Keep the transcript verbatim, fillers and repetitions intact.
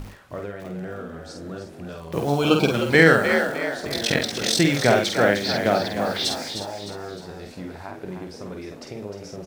Are there any nerves, lymph nodes? But when we look in the mirror, we can perceive God's grace and God's mercy. Small nerves, and if you happen to give somebody a tingling sensation,